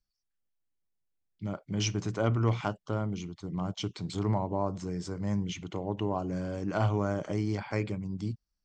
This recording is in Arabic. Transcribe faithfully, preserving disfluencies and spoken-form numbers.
لا مش بتتقابلوا حتى، مش بت... ما عادش بتنزلوا مع بعض زي زمان، مش بتقعدوا على القهوة أي حاجة من دي؟